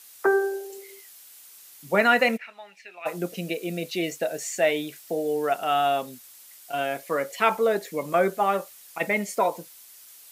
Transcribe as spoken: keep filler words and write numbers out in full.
When I then come on to like looking at images that are, say, for um, uh, for a tablet or a mobile, I then start to